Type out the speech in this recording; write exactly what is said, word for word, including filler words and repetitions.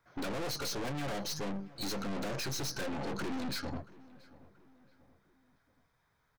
давала скасування рабства і законодавчу систему, окрім іншого.